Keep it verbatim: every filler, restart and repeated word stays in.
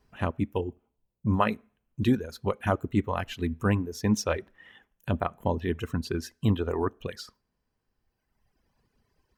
how people might do this. What, how could people actually bring this insight about qualitative differences into their workplace?